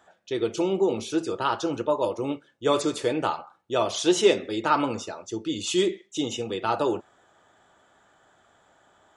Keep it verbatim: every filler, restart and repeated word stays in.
这个中共十九大政治报告中要求全党要实现伟大梦想，就必须进行伟大斗争。